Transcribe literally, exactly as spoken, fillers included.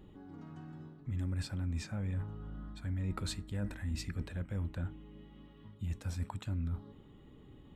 Mi nombre es Alan Di Savia, soy médico psiquiatra y psicoterapeuta, y estás escuchando